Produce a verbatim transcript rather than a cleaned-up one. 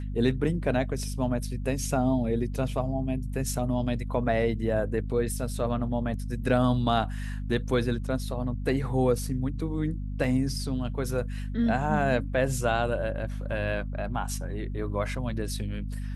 Ele brinca, né, com esses momentos de tensão, ele transforma um momento de tensão num momento de comédia, depois transforma num momento de drama, depois ele transforma num terror, assim, muito intenso, uma coisa ah, Uhum. pesada, é, é, é é massa. Eu, eu gosto muito desse filme.